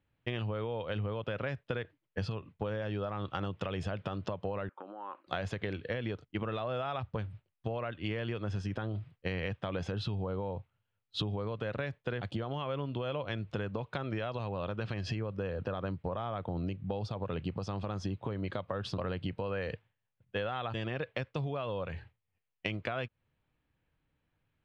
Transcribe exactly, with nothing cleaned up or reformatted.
en el juego, el juego terrestre. Eso puede ayudar a, a neutralizar tanto a Pollard como a, a Ezekiel Elliott. Y por el lado de Dallas, pues Pollard y Elliott necesitan eh, establecer su juego, su juego terrestre. Aquí vamos a ver un duelo entre dos candidatos a jugadores defensivos de, de la temporada, con Nick Bosa por el equipo de San Francisco y Micah Parsons por el equipo de, de Dallas. Tener estos jugadores en cada equipo